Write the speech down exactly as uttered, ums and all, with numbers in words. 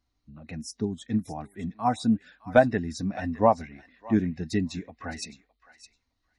against those involved in arson, vandalism and robbery during the Genji uprising.